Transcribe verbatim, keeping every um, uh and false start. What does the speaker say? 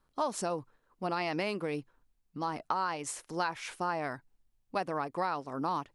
Also, when I am angry, my eyes flash fire, whether I growl or not.